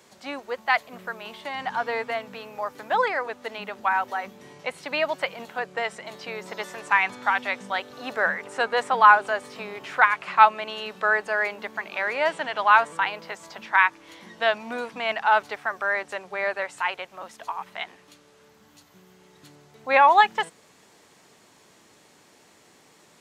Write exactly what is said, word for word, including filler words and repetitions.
do with that information, other than being more familiar with the native wildlife, is to be able to input this into citizen science projects like eBird. So this allows us to track how many birds are in different areas, and it allows scientists to track the movement of different birds and where they're sighted most often. We all like to